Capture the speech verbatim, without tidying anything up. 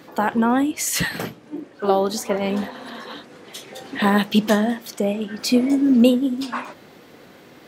that nice. Lol, just kidding. Happy birthday to me.